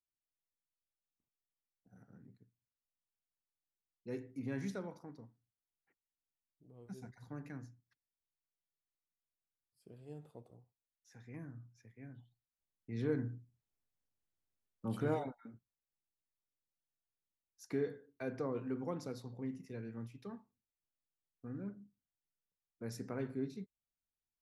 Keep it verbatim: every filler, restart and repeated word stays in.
Ah, nickel. Il, a- il vient juste d'avoir trente ans. Bah, Ah, c'est en vas-y. quatre-vingt-quinze. C'est rien, trente ans. C'est rien, c'est rien. Il est jeune. Donc C'est là, jeune. parce que, attends, LeBron, ça, son premier titre, il avait vingt-huit ans. vingt-neuf. Bah, c'est pareil que Yoshi.